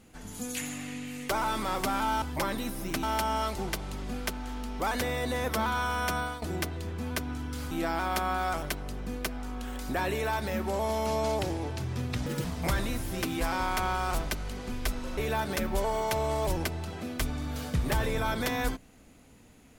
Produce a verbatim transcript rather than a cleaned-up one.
Bama ba mwandisi wangu, wanene vangu, ya ndalila mebo mwandisi ya ndalila mebo ndalila mebo